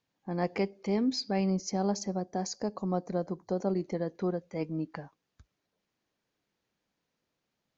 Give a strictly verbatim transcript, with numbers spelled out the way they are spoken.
En aquest temps va iniciar la seva tasca com a traductor de literatura tècnica.